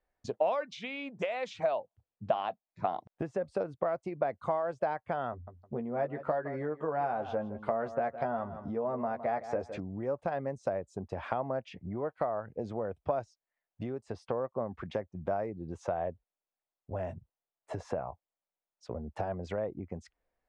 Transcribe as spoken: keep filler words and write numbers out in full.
Visit r g help dot com. This episode is brought to you by Cars dot com. When you add your car to your garage on Cars dot com, you'll unlock access to real-time insights into how much your car is worth. Plus, view its historical and projected value to decide when to sell. So when the time is right, you can